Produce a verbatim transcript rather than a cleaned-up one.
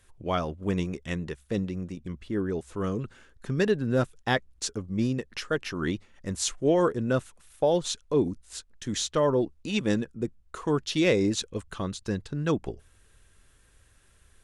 while winning and defending the imperial throne, committed enough acts of mean treachery and swore enough false oaths to startle even the courtiers of Constantinople.